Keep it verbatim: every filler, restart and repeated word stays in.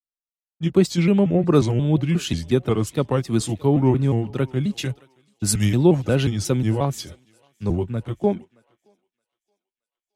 Непостижимым образом умудрившись где-то раскопать высокоуровневого драколича, Змеелов даже не сомневался. Но вот на каком